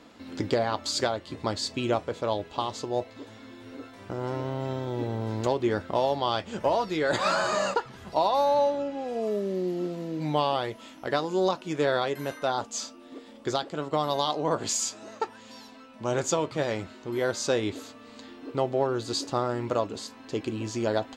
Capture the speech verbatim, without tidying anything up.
the gaps. Gotta keep my speed up if at all possible. Um, oh dear. Oh my. Oh dear. Oh my. I got a little lucky there, I admit that. Because I could have gone a lot worse. But it's okay. We are safe. No borders this time, but I'll just take it easy. I got